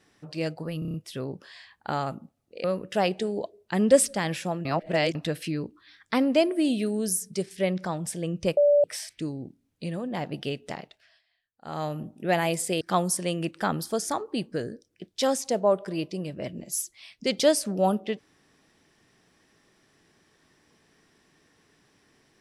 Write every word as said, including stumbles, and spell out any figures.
you're going through. Uh, try to understand from your point of view. And then we use different counseling techniques to, you know, navigate that. Um, when I say counseling, it comes for some people, it's just about creating awareness. They just wanted